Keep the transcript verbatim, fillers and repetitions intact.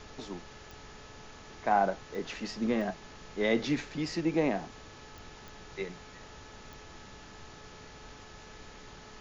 azul. Cara, é difícil de ganhar. É difícil de ganhar. Ele.